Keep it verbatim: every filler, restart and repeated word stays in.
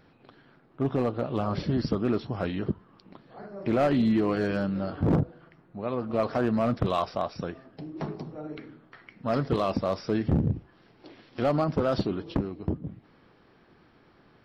dhulka lahaanshihiisa hadii la isku hayo ilaa iyo magaalada gaalkacyo maalintii la aasaasay maalintii la aasaasay ilaa maanta la soo la joogo